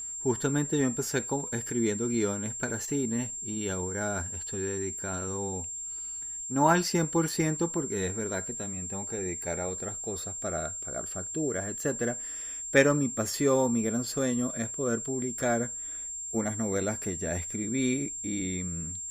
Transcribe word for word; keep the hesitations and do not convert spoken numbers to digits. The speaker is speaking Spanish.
Justamente yo empecé con, escribiendo guiones para cine y ahora estoy dedicado, no al cien por ciento porque es verdad que también tengo que dedicar a otras cosas para pagar facturas, etcétera. Pero mi pasión, mi gran sueño es poder publicar unas novelas que ya escribí y,